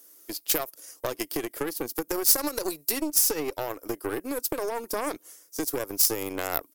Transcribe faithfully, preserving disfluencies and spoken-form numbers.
He's chuffed like a kid at Christmas. But there was someone that we didn't see on the grid, and it's been a long time since we haven't seen uh,